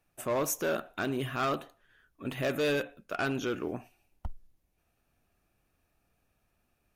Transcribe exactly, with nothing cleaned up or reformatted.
Forster, Annie Hart und Heather D'Angelo.